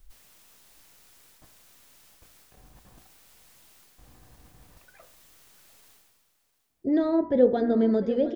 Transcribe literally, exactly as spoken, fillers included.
No, pero cuando me motivé